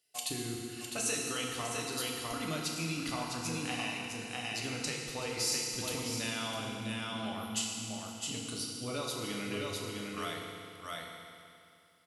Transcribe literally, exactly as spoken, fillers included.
to, I said grain conference, grain conference. Pretty much any conference in ag is going to take place, take place between now and now March, March. Because you know, what else are we going to do? What else are we going to do? Right, right.